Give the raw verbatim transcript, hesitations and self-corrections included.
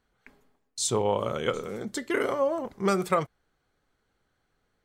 Så jag tycker, ja, men fram